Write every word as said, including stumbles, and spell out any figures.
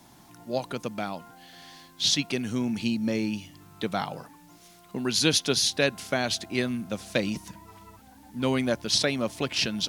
walketh about, seeking whom he may devour. Whom resisteth steadfast in the faith, knowing that the same afflictions